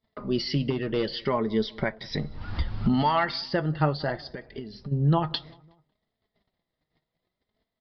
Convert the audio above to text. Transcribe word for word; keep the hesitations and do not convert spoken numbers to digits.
we see day-to-day astrologers practicing. Mars seventh house aspect is not